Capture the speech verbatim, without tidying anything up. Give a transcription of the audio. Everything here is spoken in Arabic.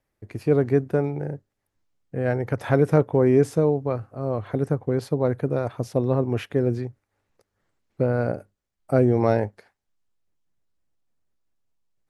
كتيرة جدا. يعني كانت حالتها كويسة وب... اه حالتها كويسة وبعد كده حصل لها المشكلة دي. ف ايوه معاك.